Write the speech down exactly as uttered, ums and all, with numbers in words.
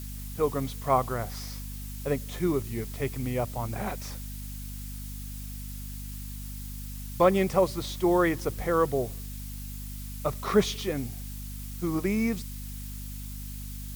Pilgrim's Progress. I think two of you have taken me up on that. Bunyan tells the story, it's a parable of Christian who leaves